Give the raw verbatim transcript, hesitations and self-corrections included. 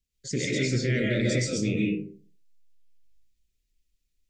نفس الاحساس بتاعي وده احساس طبيعي.